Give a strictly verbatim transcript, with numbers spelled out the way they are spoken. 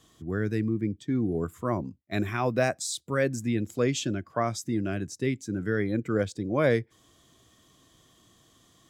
Where are they moving to or from? And how that spreads the inflation across the United States in a very interesting way.